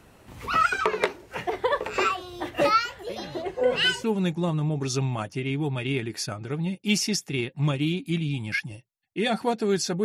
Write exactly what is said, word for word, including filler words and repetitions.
Адресованный главным образом матери его Марии Александровне и сестре Марии Ильинишне, и охватывает собой